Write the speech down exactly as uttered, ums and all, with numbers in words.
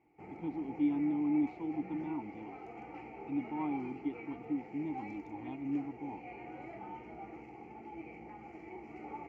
because it would be unknowingly sold with the mounds out, and the buyer would get what he was never meant to have and never bought.